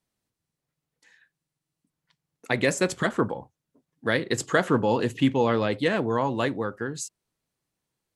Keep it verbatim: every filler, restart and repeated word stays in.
I guess that's preferable, right? It's preferable if people are like, yeah, we're all light workers.